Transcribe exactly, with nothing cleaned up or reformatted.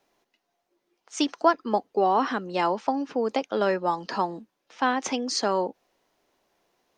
接骨木果含有豐富的類黃酮、花青素